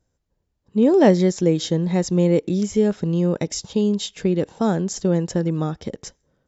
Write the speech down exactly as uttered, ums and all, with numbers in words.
New legislation has made it easier for new exchange traded funds to enter the market